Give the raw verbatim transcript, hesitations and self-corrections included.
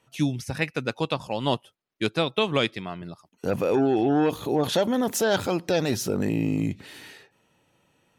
כי הוא משחק את הדקות האחרונות יותר טוב, לא הייתי מאמין לך. אבל הוא, הוא, הוא עכשיו מנצח על טניס, אני...